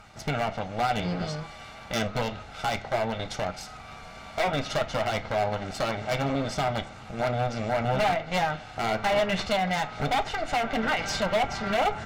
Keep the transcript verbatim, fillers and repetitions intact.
It's been around for a lot of years, mm-hmm. and build high-quality trucks. All these trucks are high quality, so I, I don't mean to sound like one is and one isn't. Right, yeah. Uh, I understand that. That's from Falcon Heights, so that's north